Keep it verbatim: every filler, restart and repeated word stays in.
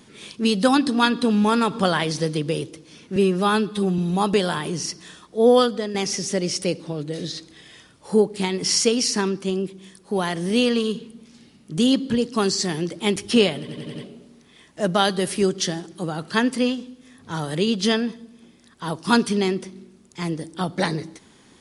We don't want to monopolize the debate. We want to mobilize all the necessary stakeholders who can say something, who are really deeply concerned and care about the future of our country, our region, our continent, and our planet.